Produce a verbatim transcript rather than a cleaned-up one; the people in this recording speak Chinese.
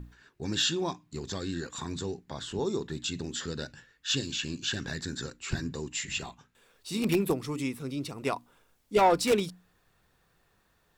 我们希望有朝一日杭州把所有对机动车的限行限牌政策全都取消。习近平总书记曾经强调，要建立